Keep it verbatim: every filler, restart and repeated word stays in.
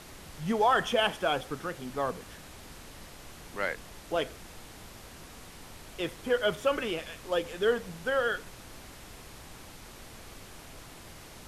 you are chastised for drinking garbage. Right. Like, if if somebody, like, there there